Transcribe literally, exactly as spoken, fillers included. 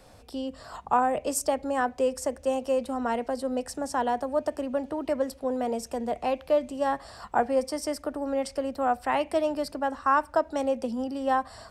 की। और इस स्टेप में आप देख सकते हैं कि जो हमारे पास जो मिक्स मसाला था वो तकरीबन टू टेबलस्पून मैंने इसके अंदर ऐड कर दिया और फिर अच्छे से इसको टू मिनट्स के लिए थोड़ा फ्राई करेंगे। उसके बाद हाफ़ कप मैंने दही लिया,